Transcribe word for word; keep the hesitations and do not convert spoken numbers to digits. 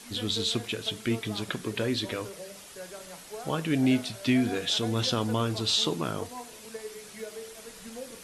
This was the subject of Beacons a couple of days ago. Why do we need to do this unless our minds are somehow